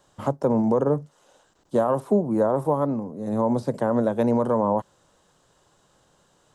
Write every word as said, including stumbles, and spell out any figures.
حتى من بره يعرفوه، يعرفوا عنه. يعني هو مثلا كان عامل أغاني مرة مع واحد